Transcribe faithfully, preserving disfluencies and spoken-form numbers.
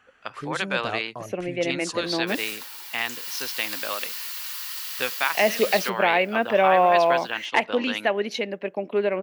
Affordability, Questo non mi viene in mente il nome. inclusivity, and sustainability. The È su, fascinating è su story Prime, of the high-rise però residential ecco lì building stavo dicendo per concludere